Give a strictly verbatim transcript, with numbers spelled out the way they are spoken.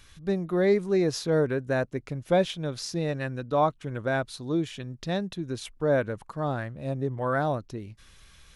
been gravely asserted that the confession of sin and the doctrine of absolution tend to the spread of crime and immorality.